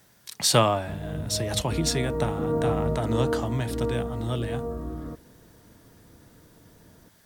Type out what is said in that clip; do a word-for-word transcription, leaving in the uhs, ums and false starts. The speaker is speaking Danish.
Så, øh, så jeg tror helt sikkert, der, der, der er noget at komme efter der, og noget at lære.